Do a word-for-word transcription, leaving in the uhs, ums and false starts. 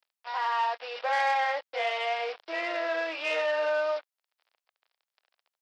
Happy birthday to you.